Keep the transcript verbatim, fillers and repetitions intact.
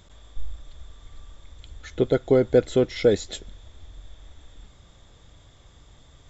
что такое пятьсот шесть